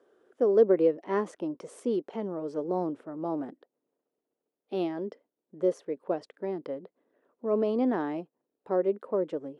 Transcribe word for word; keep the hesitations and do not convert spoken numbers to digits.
the liberty of asking to see Penrose alone for a moment. And, this request granted, Romayne and I parted cordially.